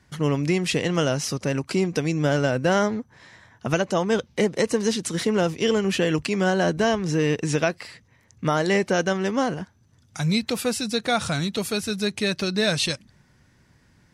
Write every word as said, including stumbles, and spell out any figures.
אנחנו לומדים שאין מה לעשות, האלוקים תמיד מעל האדם, אבל אתה אומר, בעצם זה שצריכים להבהיר לנו שהאלוקים מעל האדם, זה, זה רק מעלה את האדם למעלה. אני תופס את זה ככה, אני תופס את זה כי אתה יודע ש...